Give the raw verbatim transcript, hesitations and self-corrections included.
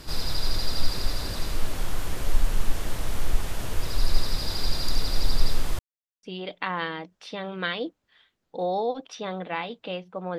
Ir a Chiang Mai o Chiang Rai, que es como